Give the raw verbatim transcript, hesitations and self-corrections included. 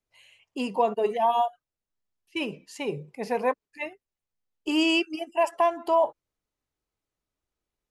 Y cuando ya sí, sí, que se remoje. Y mientras tanto